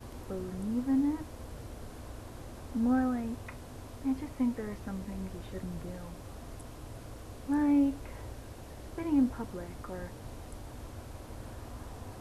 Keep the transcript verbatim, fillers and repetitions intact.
believe in it. More like, I just think there are some things you shouldn't do. Like spitting in public, or